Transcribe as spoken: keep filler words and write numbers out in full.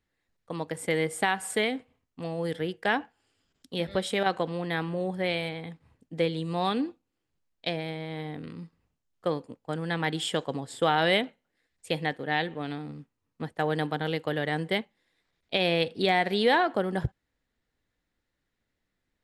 como que se deshace, muy rica, y después lleva como una mousse de, de limón em, con, con un amarillo como suave, si es natural, bueno, no está bueno ponerle colorante. Eh, y arriba con unos